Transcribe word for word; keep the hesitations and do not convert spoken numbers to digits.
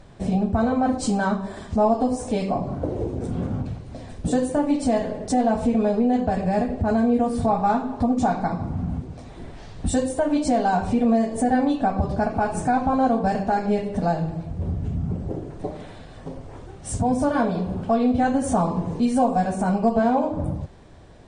Film pana Marcina Małotowskiego. Przedstawiciela firmy Wienerberger pana Mirosława Tomczaka. Przedstawiciela firmy Ceramika Podkarpacka pana Roberta Giertle. Sponsorami olimpiady są Isover Saint-Gobain,